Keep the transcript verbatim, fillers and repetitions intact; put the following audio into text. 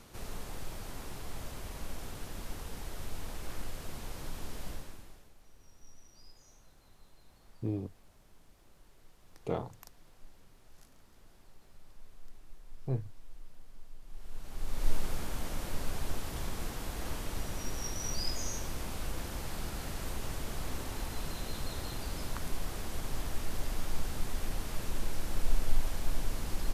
嗯，对啊，嗯，